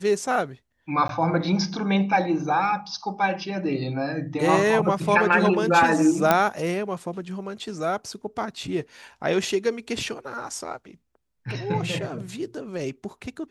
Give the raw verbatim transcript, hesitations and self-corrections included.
ver, sabe? Uma forma de instrumentalizar a psicopatia dele, né? Tem uma É forma uma de forma de canalizar ali. romantizar, é uma forma de romantizar a psicopatia. Aí eu chego a me questionar, sabe? Poxa vida, velho, por que que eu